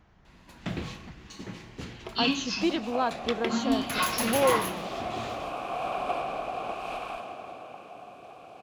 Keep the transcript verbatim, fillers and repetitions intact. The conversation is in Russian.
А четыре Влад превращается в клоуна.